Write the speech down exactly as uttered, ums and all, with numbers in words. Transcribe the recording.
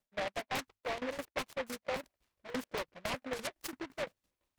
कर्नाटकात काँग्रेस पक्ष जिंकत आणि कोकणात लगेच किती